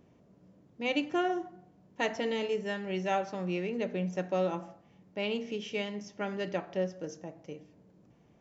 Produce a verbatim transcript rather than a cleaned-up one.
medical paternalism results from viewing the principle of beneficence from the doctor's perspective